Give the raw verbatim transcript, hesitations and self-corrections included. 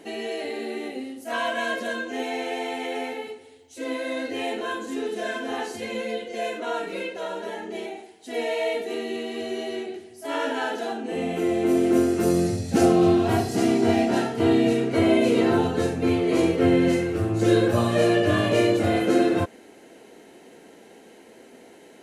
사라졌네. 주 내 맘 주장하실 때 막을 떠났네. 죄들 사라졌네. 저 아침 해가 뜰 때 어둠 밀리네. 주 보혈 나의 죄들